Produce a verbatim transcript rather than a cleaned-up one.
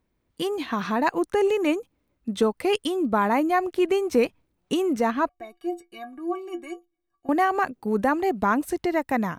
ᱤᱧ ᱦᱟᱦᱟᱲᱟᱜ ᱩᱛᱟᱹᱨ ᱞᱤᱱᱟᱹᱧ ᱡᱚᱠᱷᱮᱡ ᱤᱧ ᱵᱟᱰᱟᱭ ᱧᱟᱢ ᱠᱤᱫᱟᱹᱧ ᱡᱮ ᱤᱧ ᱡᱟᱦᱟᱸ ᱯᱮᱠᱮᱡᱽ ᱮᱢ ᱨᱩᱣᱟᱹᱲ ᱞᱤᱫᱟᱹᱧ ᱚᱱᱟ ᱟᱢᱟᱜ ᱜᱩᱫᱟᱹᱢ ᱨᱮ ᱵᱟᱝ ᱥᱮᱴᱮᱨ ᱟᱠᱟᱱᱟ !